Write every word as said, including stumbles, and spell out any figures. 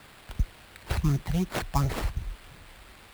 смотреть спас.